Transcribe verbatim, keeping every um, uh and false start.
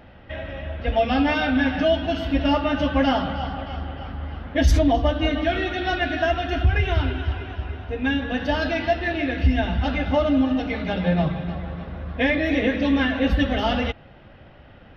कि मौलाना मैं जो कुछ किताबों चो पढ़ा इश्क मोहब्बत दी जड़ी गल्लां मैं किताबों चो पढ़ियां ते मैं बचा के कदे नहीं रखियां आगे फौरन मुंतकिल कर देना। ये नहीं कि एक तो मैं इससे पढ़ा लिया